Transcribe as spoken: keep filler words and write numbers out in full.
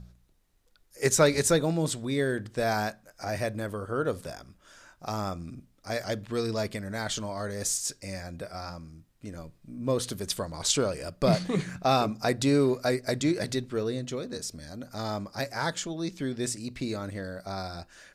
it's like it's like almost weird that I had never heard of them. Um, I, I really like international artists, and um, you know, most of it's from Australia, but um, I do, I, I do, I did really enjoy this, man. Um, I actually threw this E P on here uh,